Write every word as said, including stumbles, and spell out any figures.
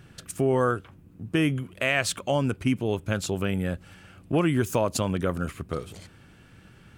for big ask on the people of Pennsylvania. What are your thoughts on the governor's proposal?